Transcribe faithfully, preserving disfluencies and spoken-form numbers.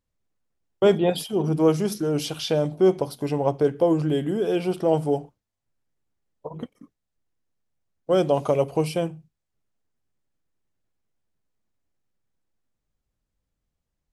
Oui, bien sûr, je dois juste le chercher un peu parce que je me rappelle pas où je l'ai lu et je te l'envoie. Ok. Ouais, donc à la prochaine.